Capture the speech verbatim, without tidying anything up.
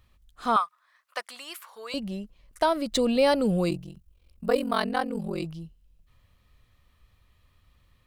ਹਾਂ ਤਕਲੀਫ਼ ਹੋਏਗੀ ਤਾਂ ਵਿਚੋਲਿਆਂ ਨੂੰ ਹੋਏਗੀ, ਬੇਈਮਾਨਾਂ ਨੂੰ ਹੋਏਗੀ।